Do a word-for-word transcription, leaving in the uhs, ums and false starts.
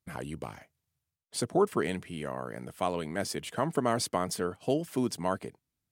and how you buy. Support for N P R and the following message come from our sponsor, Whole Foods Market.